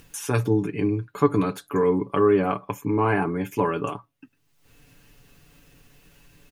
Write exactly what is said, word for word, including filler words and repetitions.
settled in Coconut Grove area of Miami, Florida.